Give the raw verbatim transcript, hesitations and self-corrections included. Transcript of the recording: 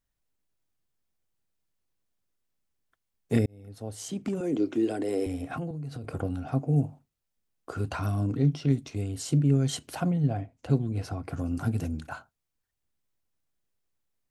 예, 그래서 십이월 육 일 날에 한국에서 결혼을 하고, 그 다음 일주일 뒤에 십이월 십삼 일 날 태국에서 결혼하게 됩니다.